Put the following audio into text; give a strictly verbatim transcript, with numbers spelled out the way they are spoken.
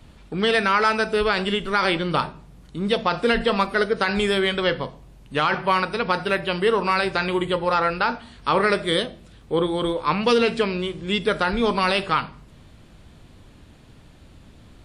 உண்மையில நாளாந்த தேவை அஞ்சு லிட்டராக இருந்தால் இங்க பத்து லட்சம் மக்களுக்கு தண்ணி தேவை என்று வைப்போம். யாழ்ப்பாணத்தில் பத்து லட்சம் பேர் ஒரு நாளைக்கு தண்ணி குடிக்க போறார் என்றால் அவர்களுக்கு ஒரு ஒரு ஐம்பது லட்சம் லிட்டர் தண்ணி ஒரு நாளைக்கு காணும்.